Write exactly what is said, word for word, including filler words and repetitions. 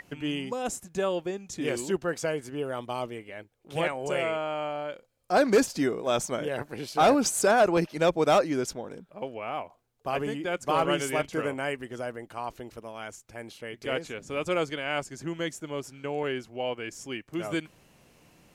be, must delve into. Yeah, super excited to be around Bobby again. Can't what, wait. Uh, I missed you last night. Yeah, for sure. I was sad waking up without you this morning. Oh, wow. Bobby, I think that's Bobby right slept through the night because I've been coughing for the last ten straight days. Gotcha. So that's what I was going to ask is who makes the most noise while they sleep? Who's no. the